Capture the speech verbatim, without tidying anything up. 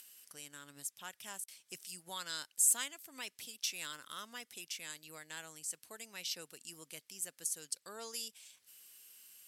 Anonymous podcast. If you want to sign up for my Patreon, on my Patreon, you are not only supporting my show, but you will get these episodes early